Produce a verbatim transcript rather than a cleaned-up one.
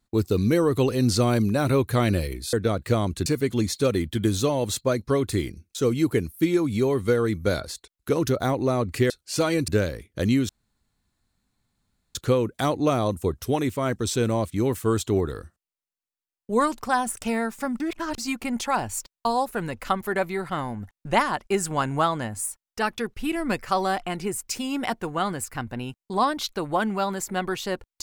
with the miracle enzyme nattokinase dot com scientifically studied to dissolve spike protein so you can feel your very best. Go to OutLoud Care Science Day and use code OUTLOUD for twenty-five percent off your first order. World-class care from doctors you can trust, all from the comfort of your home. That is One Wellness. Doctor Peter McCullough and his team at The Wellness Company launched the One Wellness membership